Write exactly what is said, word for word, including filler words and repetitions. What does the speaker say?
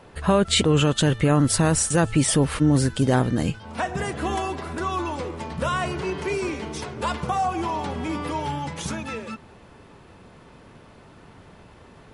choć dużo czerpiąca z zapisów muzyki dawnej. Henryku, królu, daj mi pić, napoju mi tu przynieś.